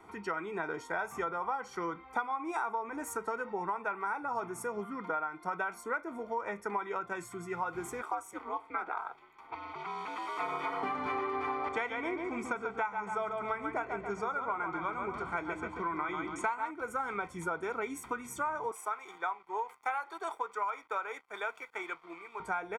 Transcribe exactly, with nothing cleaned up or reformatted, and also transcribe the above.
جانی نداشته است یادآور شد تمامی عوامل ستاد بحران در محل حادثه حضور دارند تا در صورت وقوع احتمالی آتش سوزی حادثه خاصی رخ ندهد. جریمه پانصد و ده هزار تومانی در انتظار رانندگان متخلف کرونایی. سرهنگ رضا همتی‌زاده رئیس پلیس راه استان ایلام گفت تردد خودروهای دارای پلاک غیربومی متعلق